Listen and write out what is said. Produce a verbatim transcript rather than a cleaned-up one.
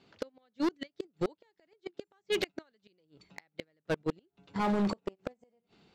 तो मौजूद, लेकिन वो क्या करें जिनके पास ये टेक्नोलॉजी नहीं? ऐप डेवलपर बोली, हम उनको पेपर